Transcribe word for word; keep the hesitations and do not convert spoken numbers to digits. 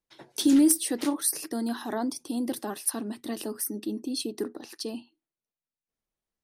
Тиймээс ч шударга өрсөлдөөний хороонд тендерт оролцохоор материалаа өгсөн нь гэнэтийн шийдвэр болжээ.